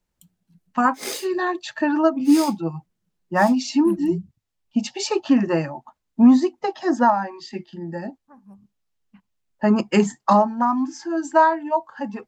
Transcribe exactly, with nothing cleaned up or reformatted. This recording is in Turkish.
Farklı şeyler çıkarılabiliyordu. Yani şimdi hı hı. hiçbir şekilde yok. Müzik de keza aynı şekilde. Hı hı. Hani es, anlamlı sözler yok. Hadi